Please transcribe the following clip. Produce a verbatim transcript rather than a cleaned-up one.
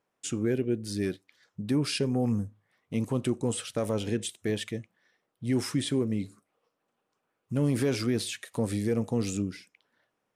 soberba dizer: Deus chamou-me enquanto eu consertava as redes de pesca e eu fui seu amigo. Não invejo esses que conviveram com Jesus.